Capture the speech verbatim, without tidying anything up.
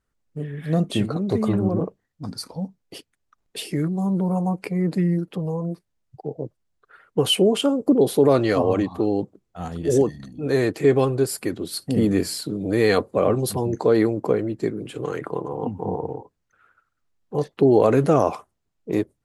えーなんていうか、自分で言いながら、独特なんですか？ヒヒューマンドラマ系で言うとなんか、まあ、ショーシャンクの空には割あと、あ、ああ、いいですお、ね。ね、定番ですけど好きでええ。すね。やっぱりあれも3うん、回、よんかい見てるんじゃないかな。うん、うん。あと、あれだ。えっ